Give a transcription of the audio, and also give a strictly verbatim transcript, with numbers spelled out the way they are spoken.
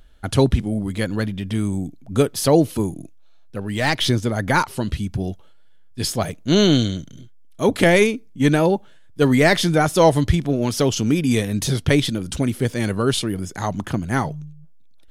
I told people we were getting ready to do Good Soul Food. The reactions that I got from people, just like, mm, okay, you know, the reactions that I saw from people on social media in anticipation of the twenty-fifth anniversary of this album coming out.